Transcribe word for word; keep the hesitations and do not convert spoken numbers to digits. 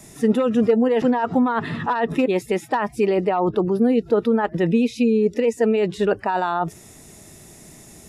În Giurgiu de Mureș până acum altfel este stațiile de autobuz, nu e tot una de vii și trebuie să mergi ca la